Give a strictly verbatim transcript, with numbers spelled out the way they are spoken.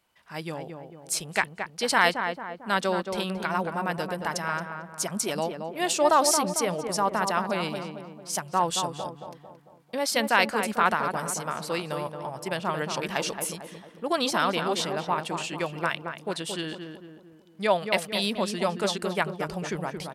还有情感。接下来那就听嘎啦我慢慢的跟大家讲解咯。因为说到信件，我不知道大家会想到什么。因为现在科技发达的关系嘛，所以呢，哦，基本上人手一台手机。如果你想要联络谁的话，就是用 Line 或者是用 F B 或是用各式各样的通讯软体。